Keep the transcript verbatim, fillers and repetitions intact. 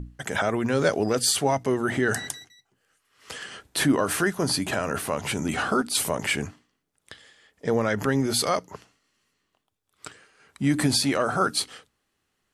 Okay, how do we know that? Well, let's swap over here to our frequency counter function, the Hertz function. And when I bring this up, you can see our Hertz.